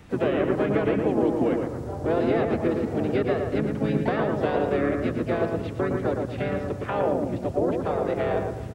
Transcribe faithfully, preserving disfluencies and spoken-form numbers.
Today, everything got equal real quick. Well, yeah, because when you get that in-between balance out of there, it gives the guys with the spring truck a chance to power, use the horsepower they have.